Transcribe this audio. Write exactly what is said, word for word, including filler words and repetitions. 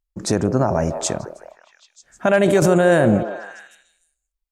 육 절에도 나와 있죠. 하나님께서는